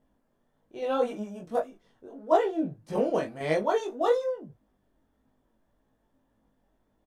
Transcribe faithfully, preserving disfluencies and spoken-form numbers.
You know, you, you put, what are you doing, man? What are you, what are you